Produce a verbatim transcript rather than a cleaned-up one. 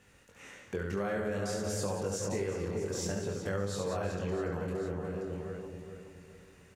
Their dryer vents assault us daily with the scent of aerosolized urine.